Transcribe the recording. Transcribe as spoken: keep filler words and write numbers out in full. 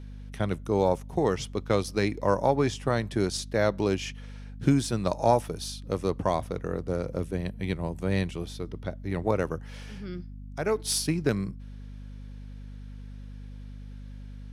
kind of go off course, because they are always trying to establish who's in the office of the prophet or the evan- you know evangelist or the you know whatever. Mm-hmm. I don't see them